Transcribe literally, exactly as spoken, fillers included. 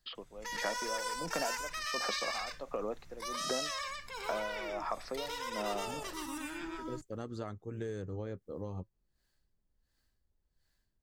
وروايات مش عارف ايه. ممكن اعدلك الصبح الصراحه قعدت اقرا روايات كتيره جدا. آه حرفيا آه بس نبذة عن كل رواية بتقراها.